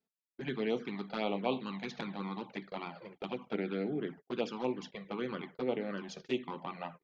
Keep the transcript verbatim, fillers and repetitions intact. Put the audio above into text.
Ülikooliõpingute ajal on Valdman keskendunud optikale ning ta doktoritöö uurib, kuidas on valguskimbe võimalik kõverjooneliselt liikuma panna